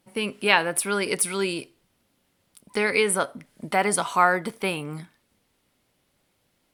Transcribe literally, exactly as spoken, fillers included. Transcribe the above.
I think, yeah, that's really, it's really, there is a, that is a hard thing